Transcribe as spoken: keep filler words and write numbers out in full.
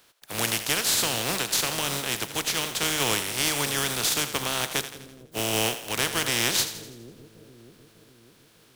And when you get a song that someone either puts you onto or you hear when you're in the supermarket or whatever it is,